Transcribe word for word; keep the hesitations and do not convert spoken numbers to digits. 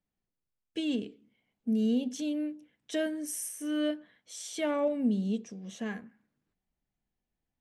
B. 尼金真丝消弭竹扇